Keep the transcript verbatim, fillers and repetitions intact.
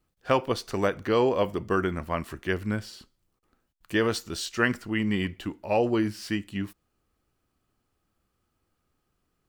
Help us to let go of the burden of unforgiveness. Give us the strength we need to always seek you.